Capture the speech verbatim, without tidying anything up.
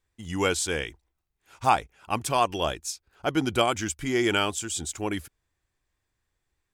U S A. Hi, I'm Todd Lights. I've been the Dodgers P A announcer since twenty fifteen.